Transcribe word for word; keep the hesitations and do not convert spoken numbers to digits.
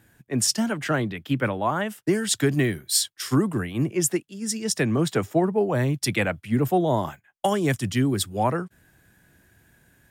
Instead of trying to keep it alive, there's good news. TruGreen is the easiest and most affordable way to get a beautiful lawn. All you have to do is water,